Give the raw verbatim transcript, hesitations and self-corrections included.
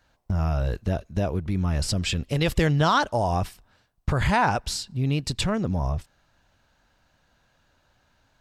Uh, that that would be my assumption. And if they're not off, perhaps you need to turn them off.